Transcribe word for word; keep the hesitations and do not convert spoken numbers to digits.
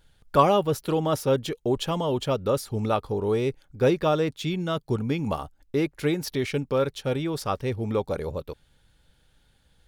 કાળા વસ્ત્રોમાં સજ્જ ઓછામાં ઓછા દસ હુમલાખોરોએ ગઈકાલે ચીનના કુનમિંગમાં એક ટ્રેન સ્ટેશન પર છરીઓ સાથે હુમલો કર્યો હતો.